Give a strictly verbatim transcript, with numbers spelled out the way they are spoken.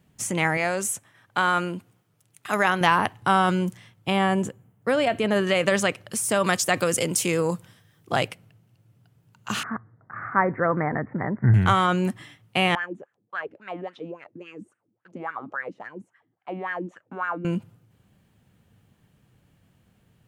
scenarios um, around that. Um, and really at the end of the day, there's like so much that goes into like h- hydro management mm-hmm. um, and like managing these dam operations. And um,